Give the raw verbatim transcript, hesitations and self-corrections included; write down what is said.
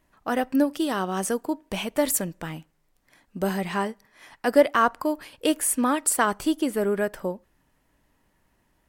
और अपनों की आवाज़ों को बेहतर सुन पाएं। बहरहाल, अगर आपको एक स्मार्ट साथी की ज़रूरत हो